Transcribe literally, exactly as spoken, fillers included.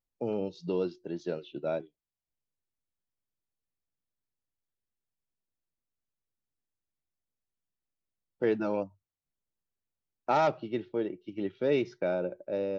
uns doze, treze anos de idade. Perdão. Ah, o que que ele foi, o que que ele fez, cara?